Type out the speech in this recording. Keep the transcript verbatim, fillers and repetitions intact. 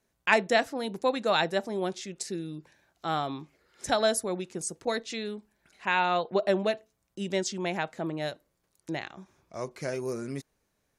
I definitely, before we go, I definitely want you to um, tell us where we can support you, how, and what events you may have coming up now. Okay, well, let me